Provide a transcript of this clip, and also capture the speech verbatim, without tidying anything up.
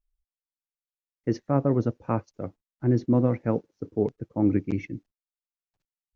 His father was a pastor and his mother helped support the congregation.